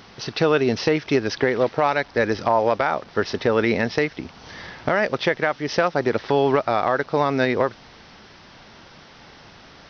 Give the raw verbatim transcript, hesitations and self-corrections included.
versatility and safety of this great little product that is all about versatility and safety. Alright, well check it out for yourself. I did a full uh, article on the Orbit